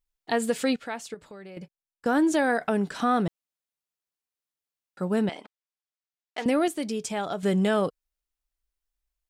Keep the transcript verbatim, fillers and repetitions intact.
As the Free Press reported, guns are uncommon for women. And there was the detail of the note